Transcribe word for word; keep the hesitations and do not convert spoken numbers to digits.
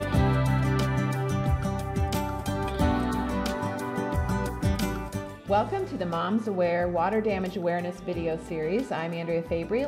Welcome to the Moms Aware Water Damage Awareness video series. I'm Andrea Fabry,